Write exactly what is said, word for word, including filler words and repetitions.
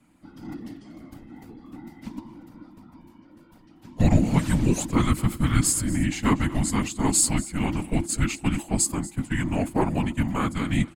گروه های مختلف فلسطینی شب گذشته از ساکنان قدس اشغالی خواستند که توی نافرمانی مدنی